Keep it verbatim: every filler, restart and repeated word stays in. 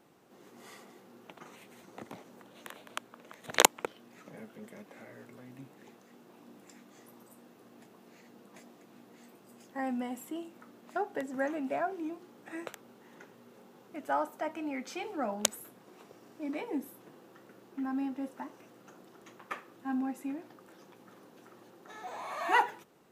I think I tired, lady. Hi, Messy. Oh, it's running down you. It's all stuck in your chin rolls. It is. Mommy, have this back. Uh, more syrup.